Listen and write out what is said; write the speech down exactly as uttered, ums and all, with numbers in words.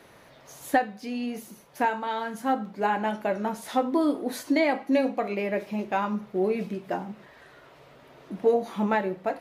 सब्जी सामान सब लाना करना सब उसने अपने ऊपर ले रखे काम। कोई भी काम वो हमारे ऊपर